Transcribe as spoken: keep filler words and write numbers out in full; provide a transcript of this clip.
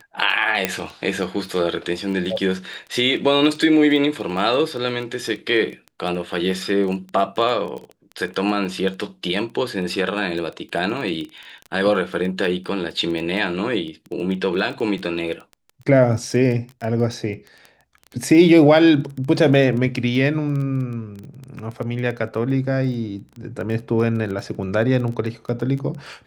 Ah, eso, eso justo, de retención de líquidos. Sí, bueno, no estoy muy bien informado, solamente sé que cuando fallece un papa o se toman cierto tiempo, se encierran en el Vaticano y algo referente ahí con la chimenea, ¿no? Y un mito blanco, un mito negro. Claro, sí, algo así. Sí, yo igual, pucha, me, me crié en un- una familia católica y también estuve en, en la secundaria en un colegio católico,